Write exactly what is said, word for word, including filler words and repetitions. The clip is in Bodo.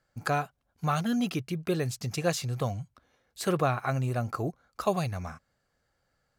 बेंकआ मानो नेगेटिभ बेलेन्स दिन्थिगासिनो दं? सोरबा आंनि रांखौ खावबाय नामा?